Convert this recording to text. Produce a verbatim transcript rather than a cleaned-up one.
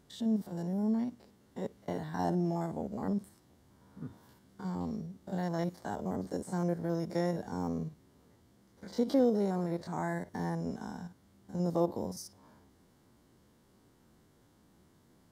for the newer mic. It, it had more of a warmth, um, but I liked that warmth. It sounded really good, um, particularly on the guitar and, uh, and the vocals.